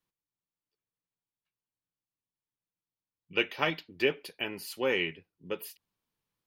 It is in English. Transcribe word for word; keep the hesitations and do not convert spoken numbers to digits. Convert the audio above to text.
The kite dipped and swayed, but